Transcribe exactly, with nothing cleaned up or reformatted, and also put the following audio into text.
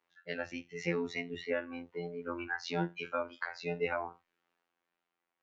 El aceite se usa industrialmente en iluminación y fabricación de jabón.